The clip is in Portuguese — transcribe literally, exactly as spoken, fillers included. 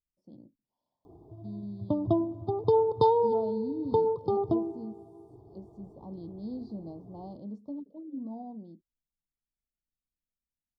Sim. E, e aí, e- esses, esses alienígenas, né? Eles têm até um nome.